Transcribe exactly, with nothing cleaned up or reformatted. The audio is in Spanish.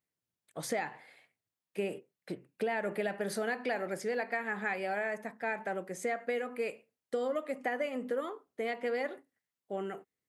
O sea, que, que, claro, que la persona, claro, recibe la caja, ajá, y ahora estas cartas, lo que sea, pero que todo lo que está dentro tenga que ver con